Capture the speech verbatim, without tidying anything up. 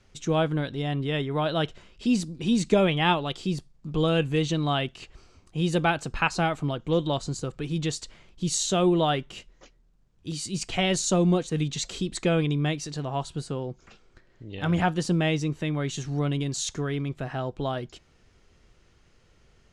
He's driving her at the end. Yeah, you're right. Like, he's he's going out. Like, he's blurred vision. Like, he's about to pass out from, like, blood loss and stuff. But he just, he's so, like, he's, he cares so much that he just keeps going and he makes it to the hospital. Yeah. And we have this amazing thing where he's just running in screaming for help. Like,